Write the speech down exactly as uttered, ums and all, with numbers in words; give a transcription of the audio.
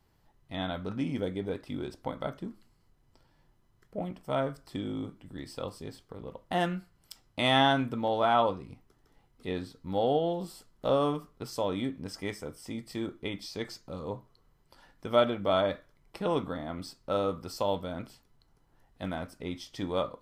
And I believe I give that to you as zero point five two. zero point five two degrees Celsius per little m. And the molality is moles of the solute, in this case that's C two H six O, divided by kilograms of the solvent, and that's H two O.